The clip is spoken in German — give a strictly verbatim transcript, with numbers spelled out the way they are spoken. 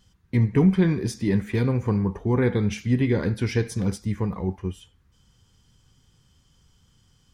Im Dunkeln ist die Entfernung von Motorrädern schwieriger einzuschätzen als die von Autos.